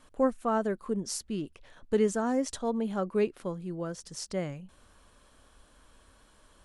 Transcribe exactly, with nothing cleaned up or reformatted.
Poor father couldn't speak, but his eyes told me how grateful he was to stay.